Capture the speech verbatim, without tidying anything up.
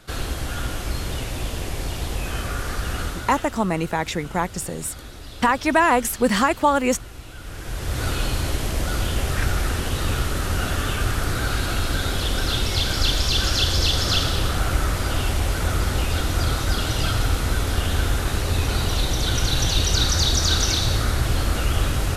Ethical manufacturing practices. Pack your bags with high quality.